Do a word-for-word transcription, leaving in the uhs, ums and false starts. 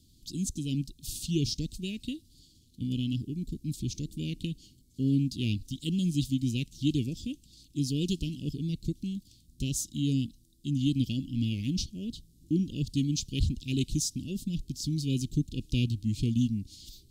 insgesamt vier Stockwerke. Wenn wir da nach oben gucken, vier Stockwerke. Und ja, die ändern sich, wie gesagt, jede Woche. Ihr solltet dann auch immer gucken, dass ihr in jeden Raum einmal reinschaut und auch dementsprechend alle Kisten aufmacht, beziehungsweise guckt, ob da die Bücher liegen.